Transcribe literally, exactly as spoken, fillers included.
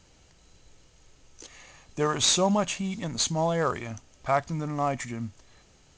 There is so much heat in the small area packed into the nitrogen